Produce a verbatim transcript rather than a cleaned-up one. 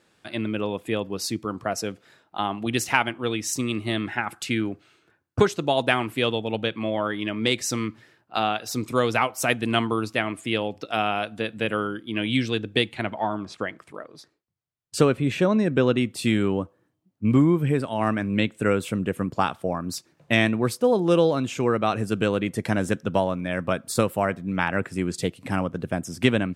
in the middle of the field was super impressive. Um, we just haven't really seen him have to push the ball downfield a little bit more, you know, make some uh, some throws outside the numbers downfield uh, that, that are, you know, usually the big kind of arm strength throws. So if he's shown the ability to move his arm and make throws from different platforms, and we're still a little unsure about his ability to kind of zip the ball in there, but so far it didn't matter because he was taking kind of what the defense has given him.